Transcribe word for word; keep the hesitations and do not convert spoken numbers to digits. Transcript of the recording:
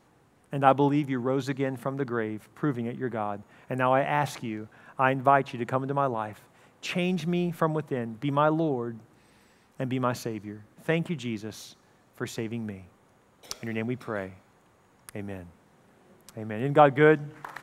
And I believe you rose again from the grave, proving it you're God. And now I ask you, I invite you to come into my life. Change me from within. Be my Lord and be my Savior. Thank you, Jesus, for saving me. In your name we pray. Amen. Amen. Isn't God good?